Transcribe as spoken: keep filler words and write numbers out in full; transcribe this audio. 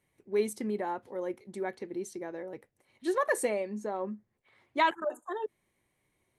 ways to meet up or like do activities together. Like it's just not the same. So yeah, so it's kind of